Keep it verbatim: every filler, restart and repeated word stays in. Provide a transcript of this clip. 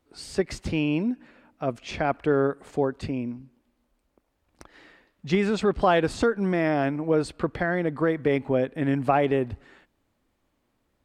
sixteen of chapter fourteen. Jesus replied, "A certain man was preparing a great banquet and invited